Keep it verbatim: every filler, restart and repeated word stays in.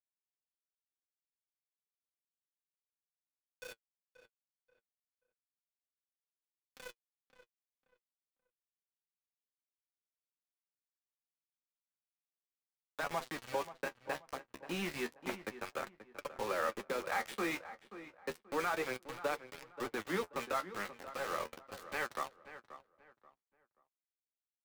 That must be most, that, that's like the easiest piece to conduct the Bolero, because actually, it's, we're not even conducting, the real conductor in Bolero is the snare drum.